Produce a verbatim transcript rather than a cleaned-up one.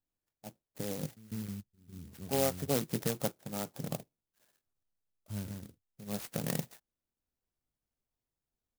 あって、うん、そこはすごい行けてよかったなってのが、はいはい、いましたね。